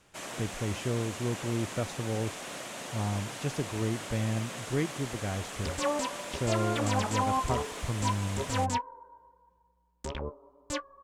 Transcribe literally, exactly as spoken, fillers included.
They play shows locally, festivals. Um, just a great band, great group of guys too. So uh, yeah, that's Park Per Million. Um,